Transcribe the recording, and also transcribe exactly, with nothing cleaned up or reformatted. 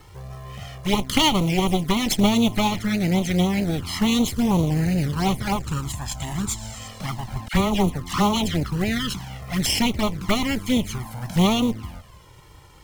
The Academy of Advanced Manufacturing and Engineering will transform learning and growth outcomes for students that will prepare them for challenging careers and shape a better future for them